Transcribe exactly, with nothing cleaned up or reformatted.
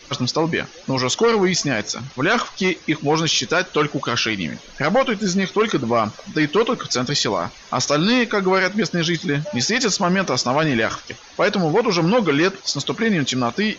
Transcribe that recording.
в каждом столбе. Но уже скоро выясняется, в ляховке их можно считать только украшениями. Работают из них только два, да и то только в центре села. Остальные, как говорят местные жители, не светят с момента основания ляховки. Поэтому вот уже много лет с наступлением темноты